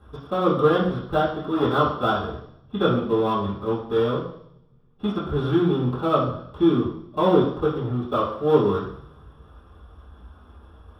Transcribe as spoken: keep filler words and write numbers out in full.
Miss Skylar Grant is practically an outsider. She doesn't belong in Oakdale. She's a presuming cub, too, always pushing himself forward.